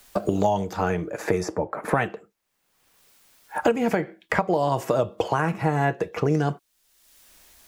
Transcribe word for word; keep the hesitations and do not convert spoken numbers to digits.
longtime Facebook friend. And we have a couple of uh, blackhead cleanup.